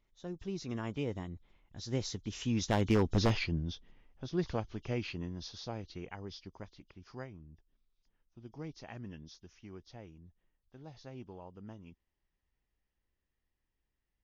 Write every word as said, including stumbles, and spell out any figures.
So pleasing an idea, then, as this of diffused ideal possessions has little application in a society aristocratically framed, for the greater eminence the few attain, the less able are the many